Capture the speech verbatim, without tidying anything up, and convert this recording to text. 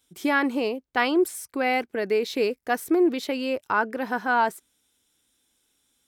ध्यान्हे times Square प्रदेशे कस्मिन् विषये आग्रहः आसीत्?